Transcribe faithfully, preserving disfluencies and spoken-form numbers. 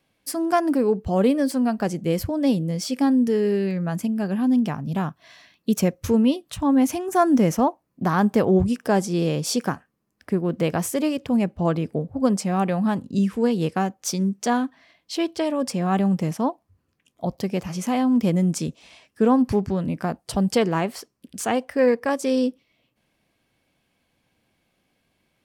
순간 그리고 버리는 순간까지 내 손에 있는 시간들만 생각을 하는 게 아니라 이 제품이 처음에 생산돼서 나한테 오기까지의 시간 그리고 내가 쓰레기통에 버리고 혹은 재활용한 이후에 얘가 진짜 실제로 재활용돼서 어떻게 다시 사용되는지 그런 부분 그러니까 전체 라이프 사이클까지